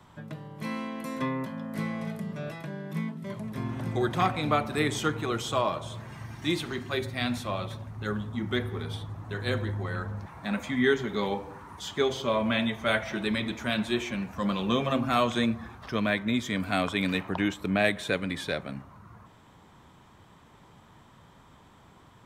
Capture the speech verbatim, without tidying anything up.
What we're talking about today is circular saws. These have replaced hand saws. They're ubiquitous. They're everywhere. And a few years ago, Skilsaw manufactured, they made the transition from an aluminum housing to a magnesium housing, and they produced the Mag seventy-seven.